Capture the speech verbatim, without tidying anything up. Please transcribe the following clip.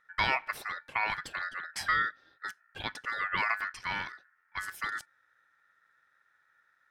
not the Flip Pro in twenty twenty-two is particularly relevant today as it finished